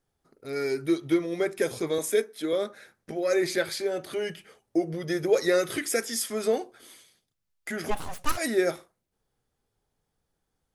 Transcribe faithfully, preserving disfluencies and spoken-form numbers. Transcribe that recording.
euh, de, de mon mètre quatre-vingt-sept, tu vois, pour aller chercher un truc au bout des doigts. Il y a un truc satisfaisant que je retrouve pas ailleurs.